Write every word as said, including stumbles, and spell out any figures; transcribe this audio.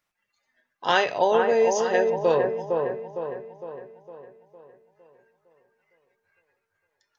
I always have both.